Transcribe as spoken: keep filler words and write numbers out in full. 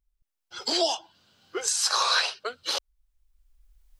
うわすごい。